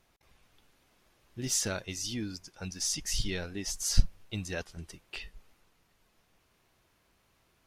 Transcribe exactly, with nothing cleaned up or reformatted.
Lisa is used on the six-year lists in the Atlantic.